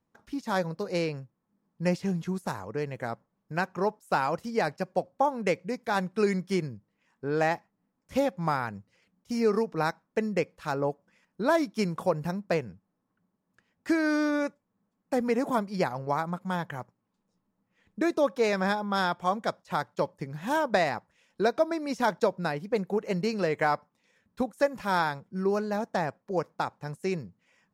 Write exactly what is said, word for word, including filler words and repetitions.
พี่ชายของตัวเองในเชิงชู้สาวด้วยนะครับนักรบสาวที่อยากจะปกป้องเด็กด้วยการกลืนกินและเทพมารที่รูปลักษณ์เป็นเด็กทารกไล่กินคนทั้งเป็นคือเต็มไปด้วยความอิหยาอังวะมากๆครับด้วยตัวเกมฮะมาพร้อมกับฉากจบถึงห้าแบบแล้วก็ไม่มีฉากจบไหนที่เป็น good ending เลยครับทุกเส้นทางล้วนแล้วแต่ปวดตับทั้งสิ้น